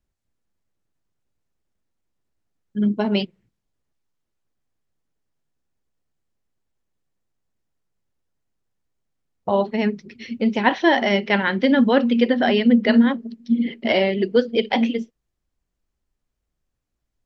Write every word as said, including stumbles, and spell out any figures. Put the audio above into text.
أنا فاهمك. اه فهمتك. انت عارفة آه، كان عندنا بورد كده في ايام الجامعة، آه، لجزء الاكل